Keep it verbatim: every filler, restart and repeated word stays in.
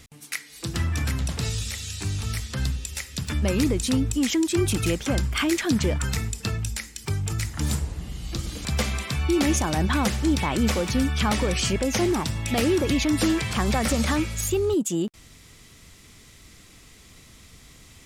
每日的菌益生菌咀嚼片开创者，一枚小蓝泡，一百亿活菌，超过十杯酸奶。每日的益生菌，肠道健康新秘籍。